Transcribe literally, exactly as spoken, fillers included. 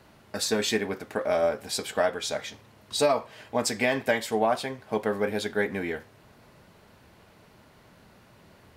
associated with the, uh, the subscriber section. So, once again, thanks for watching. Hope everybody has a great New Year.